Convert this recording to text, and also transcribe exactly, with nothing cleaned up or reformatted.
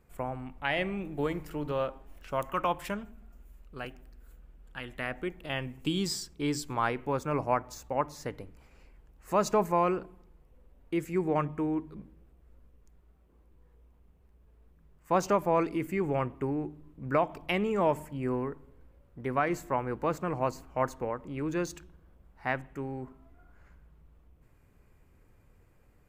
From I am going through the shortcut option, like I'll tap it, and this is my personal hotspot setting. First of all, if you want to first of all if you want to block any of your device from your personal hotspot, you just have to